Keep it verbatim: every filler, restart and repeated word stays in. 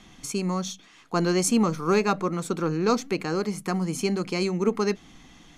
Decimos, cuando decimos ruega por nosotros los pecadores, estamos diciendo que hay un grupo de